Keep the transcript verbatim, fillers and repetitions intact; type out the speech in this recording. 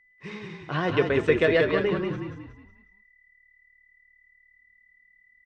Ah, yo pensé que había conejos.